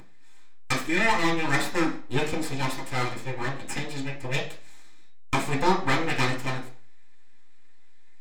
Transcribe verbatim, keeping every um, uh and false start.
If you are on your wrestler, you can suggest a twelve if you want, it seems to make the week. If we don't win, we get a twelve.